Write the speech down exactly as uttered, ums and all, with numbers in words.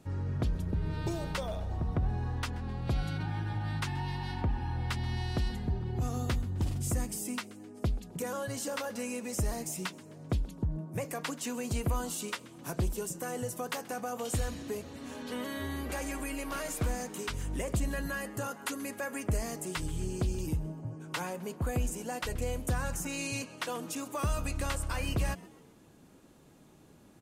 Oh, sexy. Girl, this your body, you be sexy. Make I put you in Givenchy. I bet your stylist forgot about Ozempic. Mmm, girl, you really my specky. Late in the night, talk to me very dirty. Ride me crazy like a game taxi. Don't you worry, cause I got